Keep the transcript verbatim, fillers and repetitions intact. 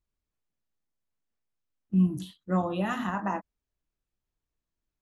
Ừ. Rồi á hả bà